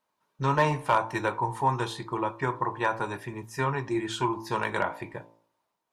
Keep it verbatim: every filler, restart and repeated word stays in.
Non è infatti da confondersi con la più appropriata definizione di risoluzione grafica.